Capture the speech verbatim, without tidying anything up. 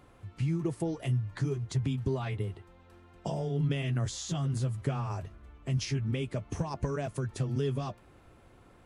beautiful and good to be blighted. All men are sons of God and should make a proper effort to live up